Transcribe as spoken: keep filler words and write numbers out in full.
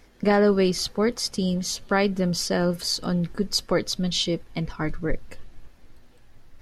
Galloway's sports teams pride themselves on good sportsmanship and hard work.